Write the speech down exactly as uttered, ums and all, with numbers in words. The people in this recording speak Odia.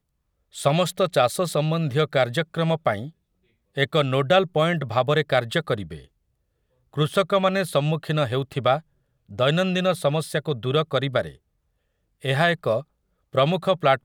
ସମସ୍ତ ଚାଷ ସମ୍ବନ୍ଧୀୟ କାର୍ଯ୍ୟକ୍ରମ ପାଇଁ ଏକ ନୋଡାଲ ପଏଣ୍ଟ ଭାବରେ କାର୍ଯ୍ୟ କରିବେ । କୃଷକମାନେ ସମ୍ମୁଖୀନ ହେଉଥିବା ଦୈନନ୍ଦିନ ସମସ୍ୟାକୁ ଦୂର କରିବାରେ ଏହା ଏକ ପ୍ରମୁଖ ପ୍ଲାଟଫର୍ମ ।